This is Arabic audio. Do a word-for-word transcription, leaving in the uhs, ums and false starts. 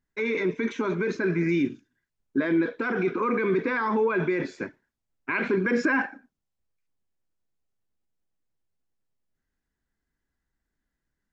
ايه انفكشوس بيرسال ديزيز، لان التارجت اورجن بتاعه هو البرسه. عارف البرسه؟